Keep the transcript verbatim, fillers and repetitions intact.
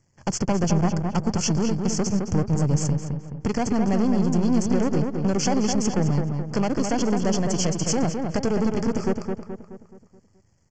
Отступал даже мрак, окутавший воли и сосны плотной завесой. Прекрасное мгновение единения с природой нарушали лишь насекомые. Комары присаживались даже на те части тела, которые были прикрыты хлопком.